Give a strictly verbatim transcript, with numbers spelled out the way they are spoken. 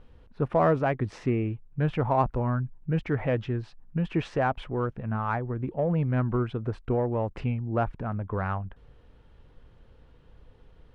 So far as I could see, Mister Hawthorne, Mister Hedges, Mister Sapsworth, and I were the only members of the Storwell team left on the ground.